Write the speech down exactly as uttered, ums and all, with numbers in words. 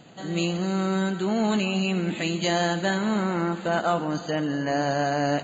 من دونهم حجابا فأرسلنا